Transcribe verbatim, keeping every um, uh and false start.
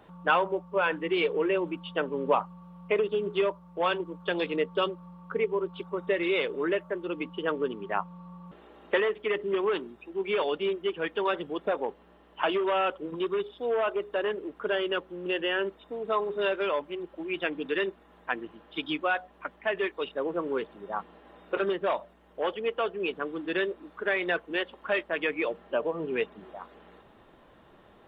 나우모프 안들이 올레오비치 장군과 헤르손 지역 보안국장을 지냈던 크리보르치코 세르의 올렉산드로비치 장군입니다. 젤렌스키 대통령은 조국이 어디인지 결정하지 못하고 자유와 독립을 수호하겠다는 우크라이나 국민에 대한 충성 서약을 어긴 고위 장교들은 반드시 직위가 박탈될 것이라고 경고했습니다. 그러면서 어중에 떠중에 장군들은 우크라이나 군에 촉할 자격이 없다고 강조했습니다.